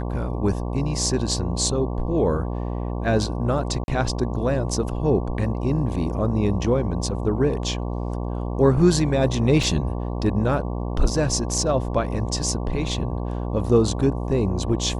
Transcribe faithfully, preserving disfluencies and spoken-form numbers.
Africa with any citizen so poor as not to cast a glance of hope and envy on the enjoyments of the rich, or whose imagination did not possess itself by anticipation of those good things which